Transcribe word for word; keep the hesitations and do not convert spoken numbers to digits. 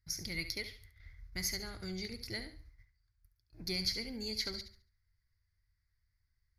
yapması gerekir. Mesela öncelikle gençlerin niye çalış